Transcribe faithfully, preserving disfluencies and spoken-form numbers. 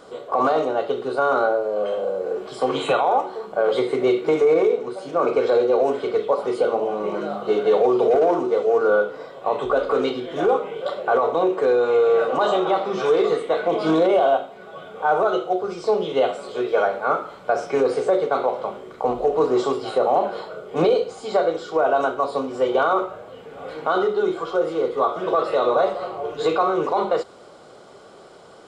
Quand même, il y en a quelques-uns euh, qui sont différents. Euh, j'ai fait des télés aussi, dans lesquelles j'avais des rôles qui n'étaient pas spécialement des, des rôles drôles, ou des rôles, euh, en tout cas, de comédie pure. Alors donc, euh, moi j'aime bien tout jouer, j'espère continuer à, à avoir des propositions diverses, je dirais, hein, parce que c'est ça qui est important, qu'on me propose des choses différentes. Mais si j'avais le choix, là maintenant, si on me disait, il y a un, un des deux, il faut choisir, et tu n'auras plus le droit de faire le reste, j'ai quand même une grande passion.